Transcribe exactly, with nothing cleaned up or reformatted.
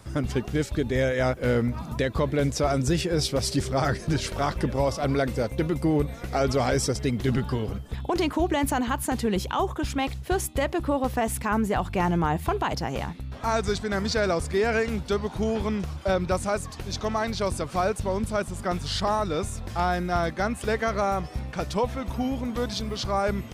Manfred Knifke, der ja ähm, der Koblenzer an sich ist, was die Frage des Sprachgebrauchs anbelangt, sagt Düppekuchen, also heißt das Ding Düppekuchen. Und den Koblenzern hat's natürlich auch geschmeckt. Fürs Deppekuchenfest kamen sie auch gerne mal von weiter her. Also ich bin der Michael aus Gering, Düppekuchen. Ähm, das heißt, ich komme eigentlich aus der Pfalz. Bei uns heißt das Ganze Schales. Ein äh, ganz leckerer Kartoffelkuchen, würde ich ihn beschreiben.